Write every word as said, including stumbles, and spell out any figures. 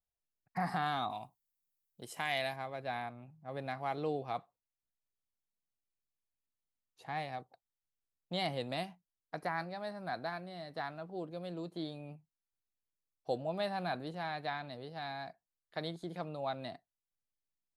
อ้าวไม่ใช่แล้วครับอาจารย์เขาเป็นนักวาดรูปครับใช่ครับเนี่ยเห็นไหมอาจารย์ก็ไม่ถนัดด้านเนี่ยอาจารย์นะพูดก็ไม่รู้จริงผมก็ไม่ถนัดวิชาอาจารย์เนี่ยวิชาคณิตคิดคำนวณเนี่ย